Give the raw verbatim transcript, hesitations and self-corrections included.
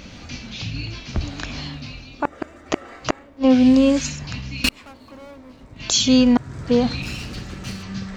вниз, чи на